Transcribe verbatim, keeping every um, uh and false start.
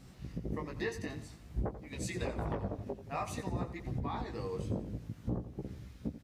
From a distance, you can see that flow. Now I've seen a lot of people buy those